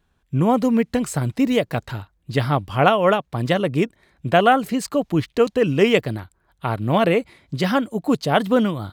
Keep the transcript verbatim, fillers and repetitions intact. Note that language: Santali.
ᱱᱚᱶᱟ ᱫᱚ ᱢᱤᱫᱴᱟᱝ ᱥᱟᱹᱱᱛᱤ ᱨᱮᱭᱟᱜ ᱠᱟᱛᱷᱟ ᱡᱟᱦᱟᱸ ᱵᱷᱟᱲᱟ ᱚᱲᱟᱜ ᱯᱟᱸᱡᱟ ᱞᱟᱹᱜᱤᱫ ᱫᱟᱞᱟᱞ ᱯᱷᱤᱥ ᱠᱚ ᱯᱩᱥᱴᱟᱹᱣ ᱛᱮ ᱞᱟᱹᱭ ᱟᱠᱟᱱᱟ ᱟᱨ ᱱᱚᱶᱟ ᱨᱮ ᱡᱟᱦᱟᱱ ᱩᱠᱩ ᱪᱟᱨᱡ ᱵᱟᱹᱱᱩᱜᱼᱟ ᱾